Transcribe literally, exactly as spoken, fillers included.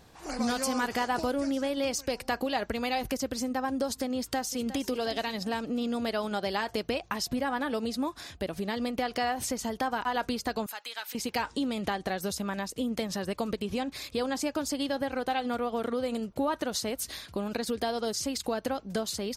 Noche marcada por un nivel espectacular. Primera vez que se presentaban dos tenistas sin título de Grand Slam ni número uno de la A T P. Aspiraban a lo mismo, pero finalmente Alcaraz se saltaba a la pista con fatiga física y mental tras dos semanas intensas de competición y aún así ha conseguido derrotar al noruego Ruud en cuatro sets con un resultado de seis cuatro, dos seis